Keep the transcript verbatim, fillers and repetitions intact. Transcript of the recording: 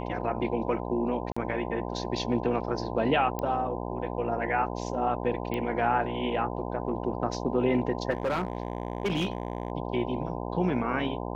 ti arrabbi con qualcuno che magari ti ha detto semplicemente una frase sbagliata, oppure con la ragazza perché magari ha toccato il tuo tasto dolente, eccetera, e lì ti chiedi, ma come mai